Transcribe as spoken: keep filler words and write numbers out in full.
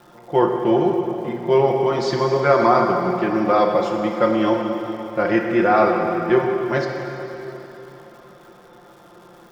cortou e colocou em cima do gramado, porque não dava para subir caminhão para retirá-lo, entendeu? Mas